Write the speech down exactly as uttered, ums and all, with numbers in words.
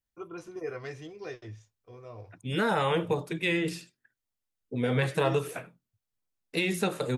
brasileira, mas em inglês, ou não? Não, em português. O meu mestrado. Português. Isso, eu fa-